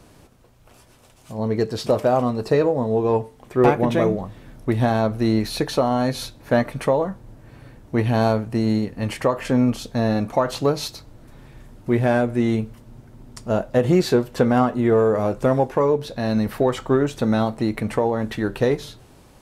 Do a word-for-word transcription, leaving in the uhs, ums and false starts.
Well, let me get this stuff out on the table and we'll go through Packaging. it one by one. We have the six eyes fan controller. We have the instructions and parts list. We have the uh, adhesive to mount your uh, thermal probes and the four screws to mount the controller into your case.